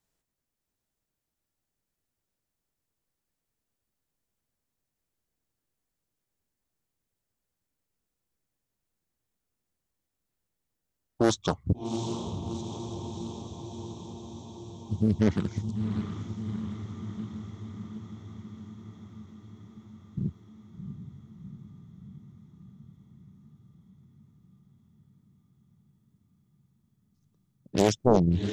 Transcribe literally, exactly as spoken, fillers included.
Justo. Esto.